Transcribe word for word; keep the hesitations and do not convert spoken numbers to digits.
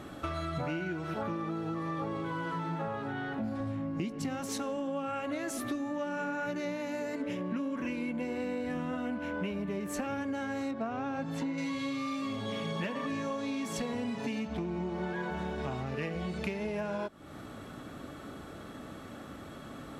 bihurtu. Itxasoan estuaren lurrinean nire izana ebatzi, nervioi sentitu arenkea.